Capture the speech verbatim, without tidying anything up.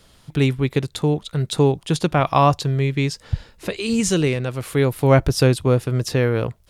I believe we could have talked and talked just about art and movies for easily another three or four episodes worth of material.